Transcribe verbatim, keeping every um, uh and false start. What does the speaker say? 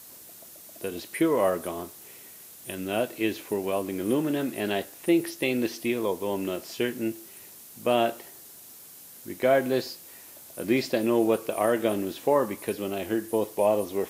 that is pure argon, and that is for welding aluminum, and I think stainless steel, although I'm not certain. But regardless, at least I know what the argon was for, because when I heard both bottles were